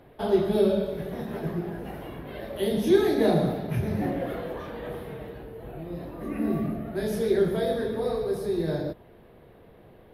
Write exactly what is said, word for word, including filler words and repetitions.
They could. And chewing gum. Let's see, her favorite quote, let's see, uh,